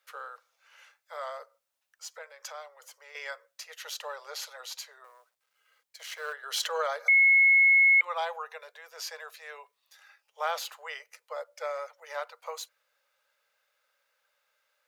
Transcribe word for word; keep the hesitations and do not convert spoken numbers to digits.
for uh, spending time with me and Teacher Story listeners to to share your story. I, you and I were going to do this interview last week, but uh, we had to post.